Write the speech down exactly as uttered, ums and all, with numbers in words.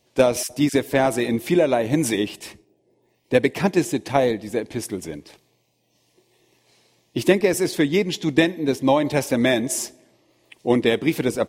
dass diese Verse in vielerlei Hinsicht der bekannteste Teil dieser Epistel sind. Ich denke, es ist für jeden Studenten des Neuen Testaments und der Briefe des